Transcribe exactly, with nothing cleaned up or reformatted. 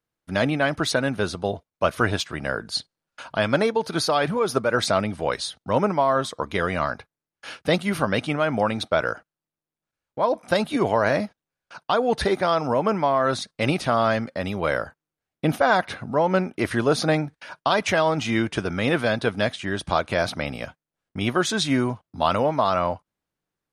ninety-nine percent Invisible, but for history nerds. I am unable to decide who has the better sounding voice, Roman Mars or Gary Arndt. Thank you for making my mornings better. Well, thank you, Jorge. I will take on Roman Mars anytime, anywhere. In fact, Roman, if you're listening, I challenge you to the main event of next year's Podcast Mania. Me versus you, mano a mano.